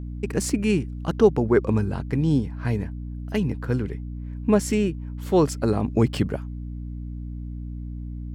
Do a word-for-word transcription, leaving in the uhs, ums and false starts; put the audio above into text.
ꯋꯤꯛ ꯑꯁꯤꯒꯤ ꯑꯇꯣꯞꯄ ꯋꯦꯕ ꯑꯃ ꯂꯥꯛꯀꯅꯤ ꯍꯥꯏꯅ ꯑꯩꯅ ꯈꯜꯂꯨꯔꯦ꯫ ꯃꯁꯤ ꯐꯣꯜꯁ ꯑꯂꯥꯔꯝ ꯑꯣꯏꯈꯤꯕ꯭ꯔꯥ?